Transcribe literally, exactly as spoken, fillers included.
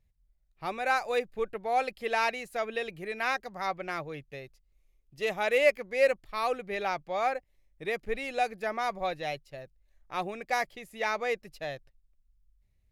हमरा ओहि फुटबॉल खिलाड़ीसभ लेल घृणाक भावना होइत अछि जे हरेक बेर फाउल भेला पर रेफरी लग जमा भऽ जाइत छथि आ हुनका खिसियाबैत छथि।